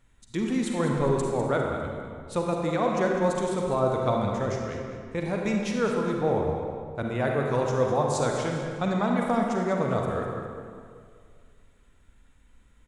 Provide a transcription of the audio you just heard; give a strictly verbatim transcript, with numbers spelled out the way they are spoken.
Duties were imposed for revenue, so that the object was to supply the common treasury. It had been cheerfully borne, and the agriculture of one section and the manufacturing of another